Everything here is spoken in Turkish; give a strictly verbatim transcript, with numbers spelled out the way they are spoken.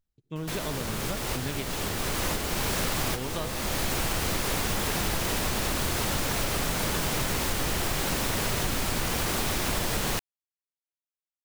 teknoloji alanında öne geçiyor. Oradan